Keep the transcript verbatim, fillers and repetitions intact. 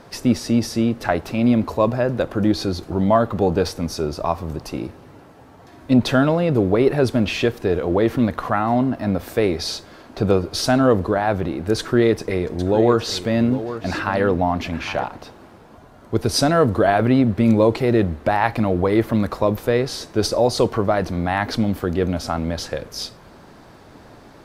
sixty C C titanium clubhead that produces remarkable distances off of the tee. Internally, the weight has been shifted away from the crown and the face to the center of gravity. This creates a lower spin and higher launching shot. With the center of gravity being located back and away from the club face, this also provides maximum forgiveness on mishits.